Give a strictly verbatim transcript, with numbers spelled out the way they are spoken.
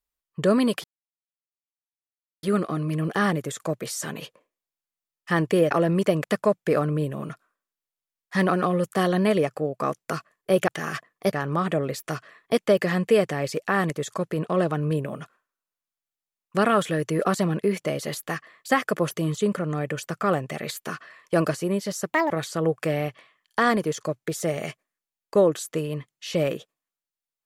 Dominic Jun on minun äänityskopissani. Hän tiedä ole miten koppi on minun. Hän on ollut täällä neljä kuukautta, eikä tää ekään mahdollista, etteikö hän tietäisi äänityskopin olevan minun. Varaus löytyy aseman yhteisestä sähköpostiin synkronoidusta kalenterista, jonka sinisessä pälorassa lukee äänityskoppi C, Goldstein, Shay.